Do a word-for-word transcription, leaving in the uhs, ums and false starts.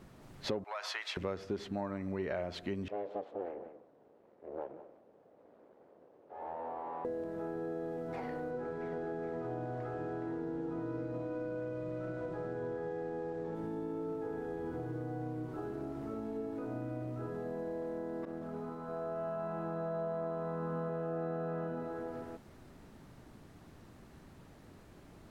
So bless each of us this morning, we ask in Jesus' name. Amen.